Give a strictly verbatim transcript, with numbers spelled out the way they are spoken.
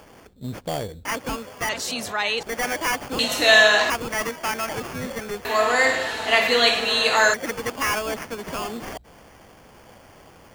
inspired. I think that she's right. The Democrats need to have united front on issues and move forward, and I feel like we are going to be the catalyst for the change.